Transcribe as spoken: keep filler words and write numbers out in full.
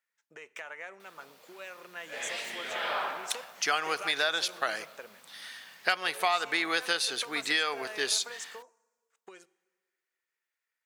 de cargar una mancuerna y hacer fuerza con el bíceps. Join with me, let us pray. Heavenly Father, be with us as we deal with this